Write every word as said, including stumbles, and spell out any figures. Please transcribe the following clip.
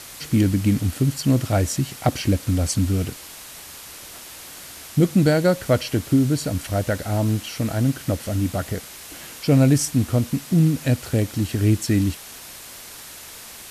Spielbeginn um fünfzehn Uhr dreißig abschleppen lassen würde. Mückenberger quatschte Köbis am Freitagabend schon einen Knopf an die Backe. Journalisten konnten unerträglich redselig